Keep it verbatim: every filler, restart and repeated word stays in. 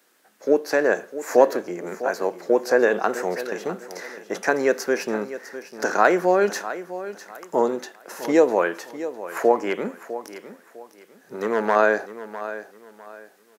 pro Zelle vorzugeben, also pro Zelle in Anführungsstrichen. Ich kann hier zwischen drei Volt und vier Volt vorgeben. Nehmen wir mal